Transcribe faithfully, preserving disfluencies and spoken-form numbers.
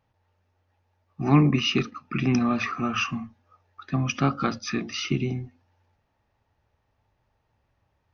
Вон беседка принялась хорошо, потому что, оказывается, это сирень.